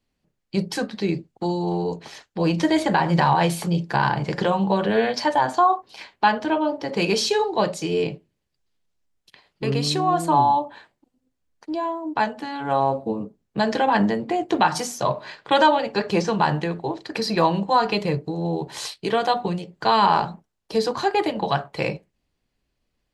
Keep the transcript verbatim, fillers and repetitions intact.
유튜브도 있고, 뭐 인터넷에 많이 나와 있으니까 이제 그런 거를 찾아서 만들어 보는데 되게 쉬운 거지. 되게 음, 쉬워서 그냥 만들어 보, 만들어 봤는데 또 맛있어. 그러다 보니까 계속 만들고 또 계속 연구하게 되고 이러다 보니까 계속 하게 된 것 같아.